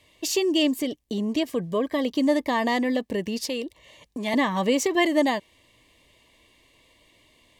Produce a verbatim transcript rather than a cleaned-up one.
Asian ഗെയിംസിൽ India football കളിക്കുന്നത് കാണാനുള്ള പ്രതീക്ഷയിൽ ഞാൻ ആവേശഭരിതനാ.